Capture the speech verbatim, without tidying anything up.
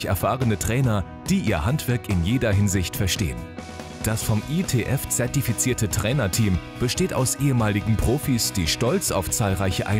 erfahrene Trainer, die ihr Handwerk in jeder Hinsicht verstehen. Das vom I T F zertifizierte Trainerteam besteht aus ehemaligen Profis, die stolz auf zahlreiche Einladungen